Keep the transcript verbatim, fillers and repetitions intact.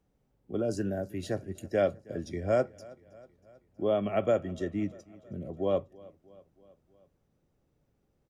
ولا زلنا في شرح كتاب الجهاد، ومع باب جديد من أبواب